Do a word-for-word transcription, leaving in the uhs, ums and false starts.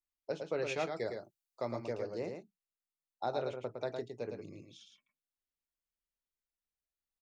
És per això que, com a cavaller, ha de respectar aquests terminis.